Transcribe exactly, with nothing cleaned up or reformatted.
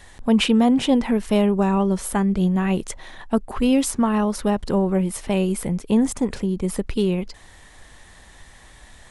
When she mentioned her farewell of Sunday night, a queer smile swept over his face and instantly disappeared.